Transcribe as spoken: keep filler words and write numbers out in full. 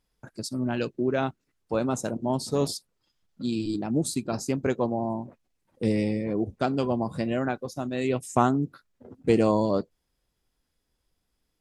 que son una locura, poemas hermosos, y la música siempre como eh, buscando como generar una cosa medio funk, pero